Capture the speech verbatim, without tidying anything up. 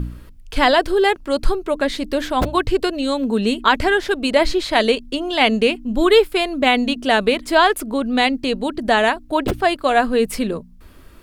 খেলাধুলার প্রথম প্রকাশিত সংগঠিত নিয়মগুলি আঠারোশো বিরাশি সালে ইংল্যান্ডে বুরি ফেন ব্যান্ডি ক্লাবের চার্লস গুডম্যান টেবুট দ্বারা কোডিফাই করা হয়েছিল।